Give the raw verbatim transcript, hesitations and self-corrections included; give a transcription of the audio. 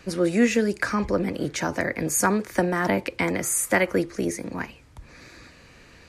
will usually complement each other in some thematic and aesthetically pleasing way.